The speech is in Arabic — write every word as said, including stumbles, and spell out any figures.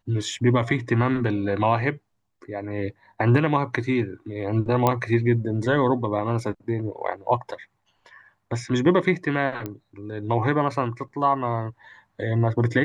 مش بيبقى فيه اهتمام بالمواهب. يعني عندنا مواهب كتير، يعني عندنا مواهب كتير جدا زي أوروبا بأمانة صدقني، يعني أكتر. بس مش بيبقى فيه اهتمام. الموهبة مثلا تطلع ما ما بتلاقيش